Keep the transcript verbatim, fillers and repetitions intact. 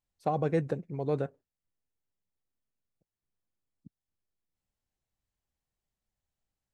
صعبه جدا الموضوع ده.